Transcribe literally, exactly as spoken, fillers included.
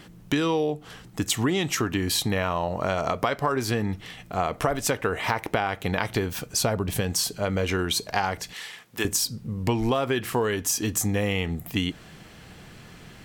bill that's reintroduced now, uh, a bipartisan uh, Private Sector Hackback and Active Cyber Defense uh, Measures Act that's beloved for its its name, the